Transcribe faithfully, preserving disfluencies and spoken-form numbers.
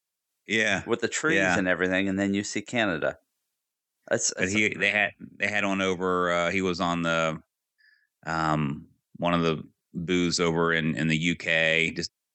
Yeah, with the trees yeah. and everything, and then you see Canada. That's, that's but he a, they had they had on over. Uh, he was on the um one of the booths over in, in the U K, just